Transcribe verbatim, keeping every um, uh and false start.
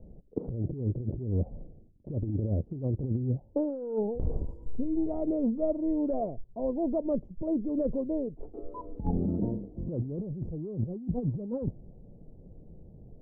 Tranquillo, tranquillo. Ja vindràs un altre dia. Oh! Tinc ganes de riure! Algú que m'expliqui un acudit! Senyores i senyors, ahir vaig anar